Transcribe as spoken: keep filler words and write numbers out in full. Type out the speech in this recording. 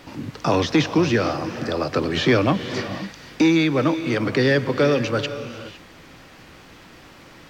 als discos i a, i a la televisió, no? I, bueno, i en aquella època doncs vaig